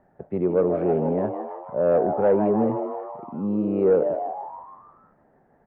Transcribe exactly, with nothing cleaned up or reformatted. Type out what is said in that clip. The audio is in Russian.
перевооружения Украины и